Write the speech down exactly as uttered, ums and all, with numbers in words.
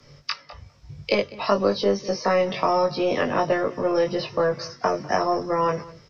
It publishes the Scientology and other religious works of L. Ron